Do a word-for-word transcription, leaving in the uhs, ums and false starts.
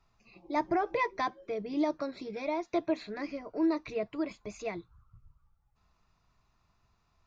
La propia Capdevila considera a este personaje una criatura especial.